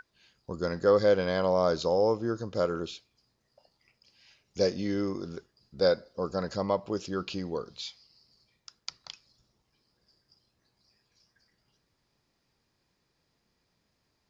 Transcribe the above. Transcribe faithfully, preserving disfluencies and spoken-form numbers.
We're going to go ahead and analyze all of your competitors that you that are going to come up with your keywords.